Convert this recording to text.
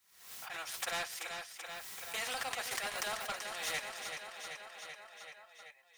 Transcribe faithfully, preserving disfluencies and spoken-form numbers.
Anostasi és la capacitat de partenogènesi.